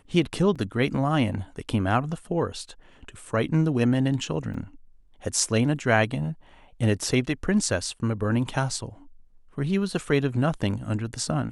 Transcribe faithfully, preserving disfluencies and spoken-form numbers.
He had killed the great lion that came out of the forest to frighten the women and children, had slain a dragon, and had saved a princess from a burning castle, for he was afraid of nothing under the sun.